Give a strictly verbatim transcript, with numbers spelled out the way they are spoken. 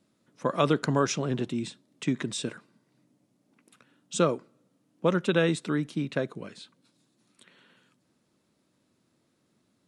for other commercial entities to consider. So, what are today's three key takeaways?